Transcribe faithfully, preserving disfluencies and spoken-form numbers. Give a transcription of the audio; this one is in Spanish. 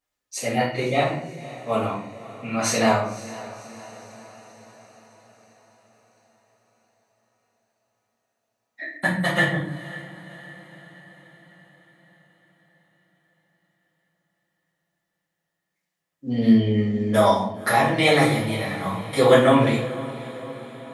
¿Cenaste ya o no? No has cenado. Mm, No, carne a la llanera, no. Qué buen nombre.